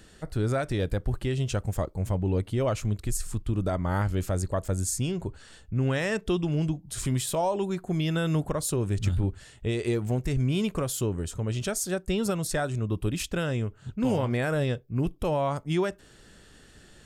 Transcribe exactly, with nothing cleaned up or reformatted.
Exato, exato. E até porque a gente já confa- confabulou aqui, eu acho muito que esse futuro da Marvel, fase quatro, fase cinco, não é todo mundo filmes solo e culmina no crossover. Uhum. Tipo, é, é, vão ter mini crossovers, como a gente já, já tem os anunciados no Doutor Estranho, no, no Homem-Aranha, no Thor. E o